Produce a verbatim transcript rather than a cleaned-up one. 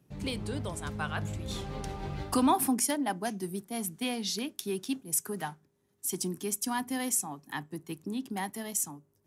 les deux dans un parapluie. Comment fonctionne la boîte de vitesse D S G qui équipe les Skoda? C'est une question intéressante, un peu technique mais intéressante.